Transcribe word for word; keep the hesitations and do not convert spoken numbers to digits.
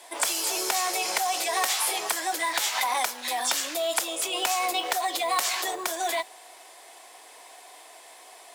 지내지지 않을 거야 눈물